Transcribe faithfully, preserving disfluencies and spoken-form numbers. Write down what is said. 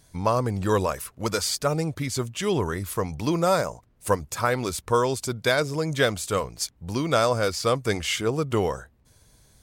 Mom in your life with a stunning piece of jewelry from Blue Nile. From timeless pearls to dazzling gemstones, Blue Nile has something she'll adore.